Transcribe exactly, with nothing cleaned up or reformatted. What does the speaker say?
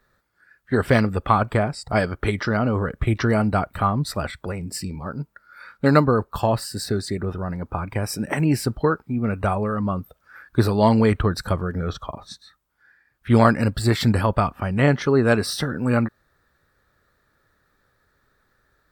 If you're a fan of the podcast, I have a Patreon over at patreon.com slash Blaine C. Martin. There are a number of costs associated with running a podcast, and any support, even a dollar a month, goes a long way towards covering those costs. If you aren't in a position to help out financially, that is certainly under